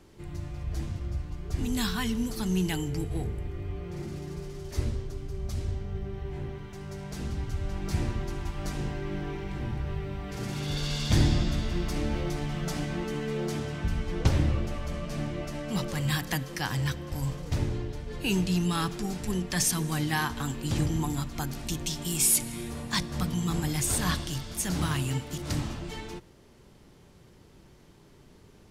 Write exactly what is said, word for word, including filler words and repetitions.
Minahal mo kami ng buo. Mapanatag ka, anak ko. Hindi mapupunta sa wala ang iyong mga pagtitiis at pagmamalasakit sa bayang ito.